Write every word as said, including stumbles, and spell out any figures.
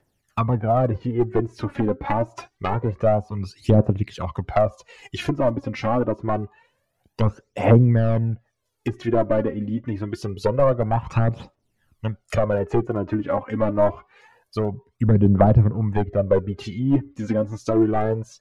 Aber gerade hier eben, wenn es zu viele passt, mag ich das und hier hat es halt wirklich auch gepasst. Ich finde es auch ein bisschen schade, dass man das Hangman ist wieder bei der Elite nicht so ein bisschen besonderer gemacht hat. Klar, man erzählt dann natürlich auch immer noch so über den weiteren Umweg dann bei B T E, diese ganzen Storylines.